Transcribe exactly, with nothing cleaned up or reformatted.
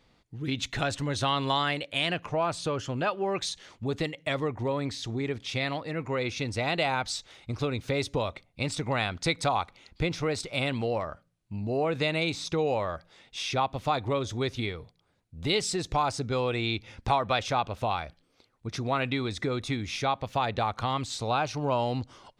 Reach customers online and across social networks with an ever-growing suite of channel integrations and apps, including Facebook, Instagram, TikTok, Pinterest, and more. More than a store, Shopify grows with you. This is Possibility, powered by Shopify. What you want to do is go to shopify.com slash Rome